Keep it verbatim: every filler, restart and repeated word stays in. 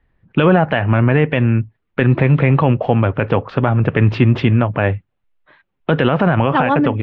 แล้วเวลาแตกมันไม่ได้เป็นเป็นเพลงเพลงคมคมๆแบบกระจกใช่ป่ะมันจะเป็นชิ้นชิ้นออกไปเออแต่ลักษณะมันก็คล้ายกระจก เราว่ามัน